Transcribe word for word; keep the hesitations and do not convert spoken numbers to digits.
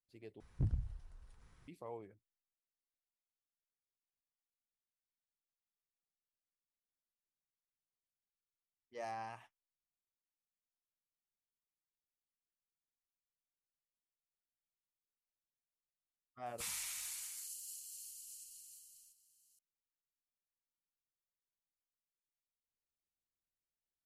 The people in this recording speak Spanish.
Así que tú, FIFA, obvio. Ya. Claro.